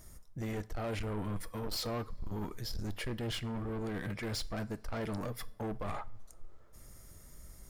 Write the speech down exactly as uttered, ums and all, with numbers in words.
The Itajo of Osogbo is the traditional ruler addressed by the title of Oba.